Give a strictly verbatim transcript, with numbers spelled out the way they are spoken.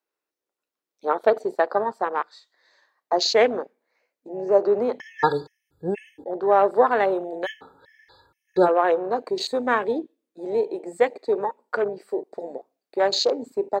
Et en fait, c'est ça, comment ça marche. Hachem, il nous a donné un mari. On doit avoir la émouna. On doit avoir la émouna que ce mari, il est exactement comme il faut pour moi. Que Hachem, il ne s'est pas